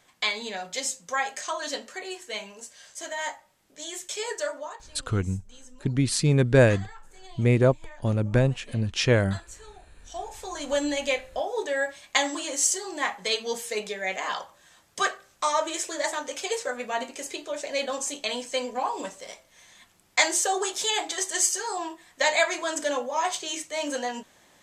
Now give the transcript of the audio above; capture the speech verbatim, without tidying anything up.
and, you know, just bright colors and pretty things so that these kids are watching these, curtain these could be seen a bed made up on a bench and a chair. Until hopefully when they get older and we assume that they will figure it out. But obviously that's not the case for everybody because people are saying they don't see anything wrong with it. And so we can't just assume that everyone's going to watch these things and then